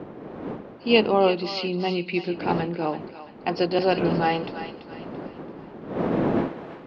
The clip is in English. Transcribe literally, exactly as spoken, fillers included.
He had already seen many people come and go, and the desert remained